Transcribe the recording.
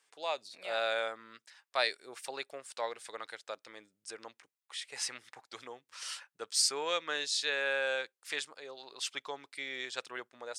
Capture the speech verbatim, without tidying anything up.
pulado. Yeah. Um, pá, eu falei com um fotógrafo, agora não quero estar também a dizer o nome porque esqueci-me um pouco do nome da pessoa, mas uh, fez, ele, ele explicou-me que já trabalhou para uma